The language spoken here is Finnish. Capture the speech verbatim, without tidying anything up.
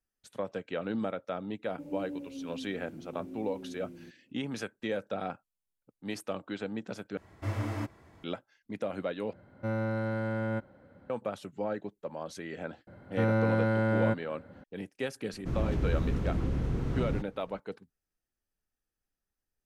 strategiaan, ymmärretään mikä vaikutus sillä on siihen, että me saadaan tuloksia. Ihmiset tietää, mistä on kyse, mitä se työ, mitä on hyvä johto. He on päässyt vaikuttamaan siihen, heidät on otettu huomioon. Ja niitä keskeisiä taitoja, mitkä hyödynnetään vaikka